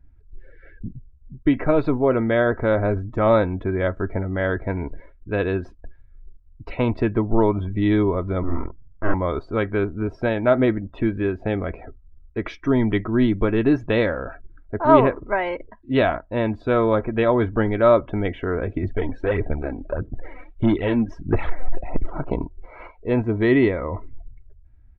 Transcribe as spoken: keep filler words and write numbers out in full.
because of what America has done to the African American, that is tainted the world's view of them almost. Like the the same, not maybe to the same like extreme degree, but it is there. Like oh, we ha- right. Yeah, and so like they always bring it up to make sure that he's being safe, and then uh, he ends the fucking ends the video